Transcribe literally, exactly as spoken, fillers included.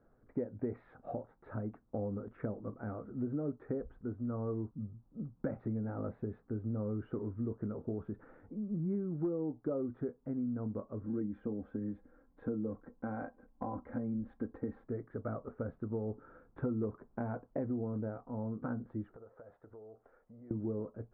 to get this hot take on Cheltenham out. There's no tips, there's no betting analysis, there's no sort of looking at horses. You will go to any number of resources to look at arcane statistics about the festival, to look at everyone that on fancies for the festival. You will